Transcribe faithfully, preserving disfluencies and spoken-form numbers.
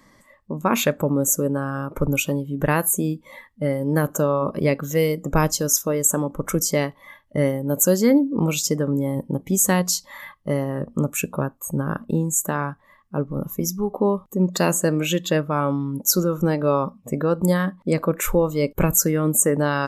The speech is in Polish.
Wasze pomysły na podnoszenie wibracji, na to, jak Wy dbacie o swoje samopoczucie na co dzień, możecie do mnie napisać, na przykład na Insta albo na Facebooku. Tymczasem życzę Wam cudownego tygodnia. Jako człowiek pracujący na